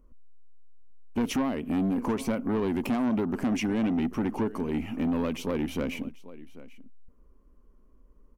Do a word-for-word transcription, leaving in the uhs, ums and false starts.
That's right. And, of course, that really, the calendar becomes your enemy pretty quickly in the legislative session.